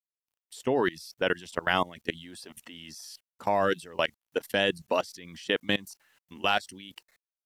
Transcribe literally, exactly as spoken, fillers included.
stories that are just around like the use of these cards or like the feds busting shipments. Last week,